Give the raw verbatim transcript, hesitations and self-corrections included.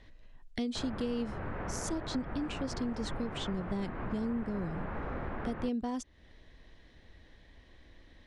and she gave such an interesting description of that young girl that the ambassador